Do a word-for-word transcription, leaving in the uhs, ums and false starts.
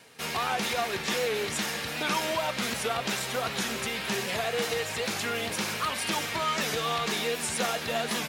Ideologies, the weapons of destruction, deep inheritance in dreams. I'm still burning on the inside, there's a